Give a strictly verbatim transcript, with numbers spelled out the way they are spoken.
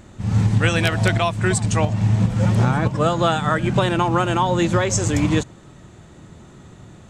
Really never took it off cruise control. All right, well, uh, are you planning on running all of these races, or you just